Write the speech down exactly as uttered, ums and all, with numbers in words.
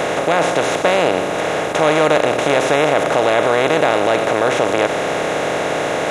west of Spain. Toyota and P S A have collaborated on light commercial vehicles.